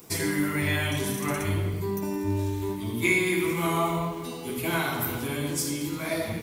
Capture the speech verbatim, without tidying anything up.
Around his brain and gave him all the confidence he lacked.